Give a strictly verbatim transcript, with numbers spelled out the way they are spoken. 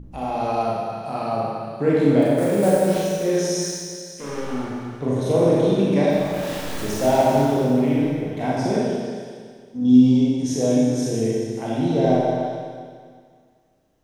a, a Breaking Bad. Breaking Bad es, es el profesor de química que está a punto de morir de cáncer y se, al- se alía